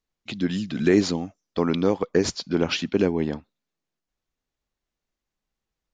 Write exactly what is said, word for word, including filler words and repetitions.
de l'île de Laysan dans le nord-est de l'archipel hawaïen.